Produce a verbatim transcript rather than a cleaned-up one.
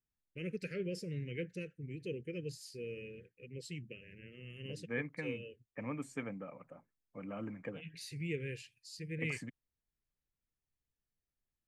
فانا كنت حابب اصلا المجال بتاع الكمبيوتر وكده، بس آه، النصيب بقى يعني. انا انا بس اصلا ده كنت يمكن كان ويندوز سبعة بقى وقتها، ولا اقل من كده؟ اكس بي يا باشا، سبعة ايه. اكس بي.